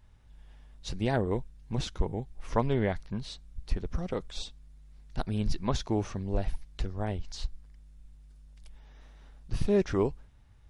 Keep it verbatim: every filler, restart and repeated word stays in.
So the arrow must go from the reactants to the products. That means it must go from left to right. The third rule